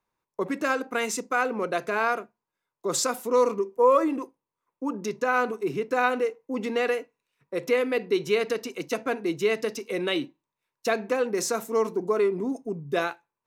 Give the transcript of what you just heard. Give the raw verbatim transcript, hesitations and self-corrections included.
hôpital principal mo Dakar ko safrordu ɓoyndu udditandu e hitande ujunere e temedde jeetati e capanɗe jeetati e nayi caggal nde safrordu gore ndu udda